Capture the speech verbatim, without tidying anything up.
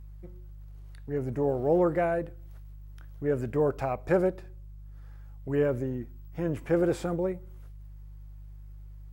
We have the door roller guide. We have the door top pivot. We have the hinge pivot assembly.